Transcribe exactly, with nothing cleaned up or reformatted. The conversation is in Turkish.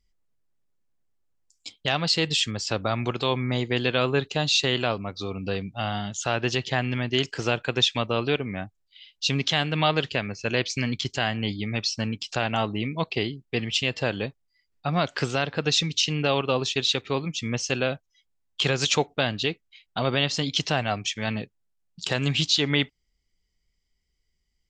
Ya ama şey düşün, mesela ben burada o meyveleri alırken şeyle almak zorundayım. Ee, sadece kendime değil, kız arkadaşıma da alıyorum ya. Şimdi kendime alırken mesela hepsinden iki tane yiyeyim, hepsinden iki tane alayım. Okey, benim için yeterli. Ama kız arkadaşım için de orada alışveriş yapıyor olduğum için mesela kirazı çok beğenecek. Ama ben hepsinden iki tane almışım. Yani kendim hiç yemeyip